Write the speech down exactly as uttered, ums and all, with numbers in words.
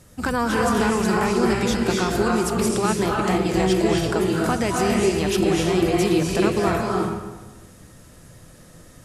Канал железнодорожного района пишет, как оформить бесплатное питание для школьников. Подать заявление в школе на имя директора. Благ.